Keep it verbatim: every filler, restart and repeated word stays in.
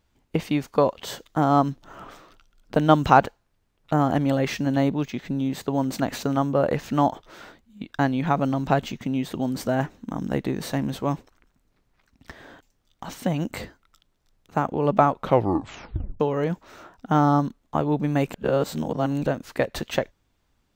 if you've got um, the numpad uh, emulation enabled, you can use the ones next to the number. If not, and you have a numpad, you can use the ones there. Um, they do the same as well. I think that will about cover it. Tutorial. Um, I will be making videos and all that, and don't forget to check